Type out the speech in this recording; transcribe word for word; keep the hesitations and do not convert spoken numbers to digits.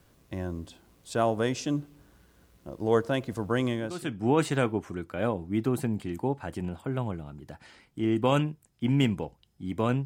and salvation. Uh, Lord, thank you for bringing us. 이것을 무엇이라고 부를까요? 윗옷은 길고 바지는 헐렁헐렁합니다. 일 번 인민복, 이 번